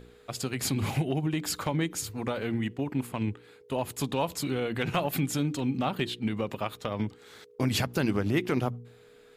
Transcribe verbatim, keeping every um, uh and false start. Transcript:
Asterix und Obelix Comics, wo da irgendwie Boten von Dorf zu Dorf zu, äh, gelaufen sind und Nachrichten überbracht haben. Und ich habe dann überlegt und habe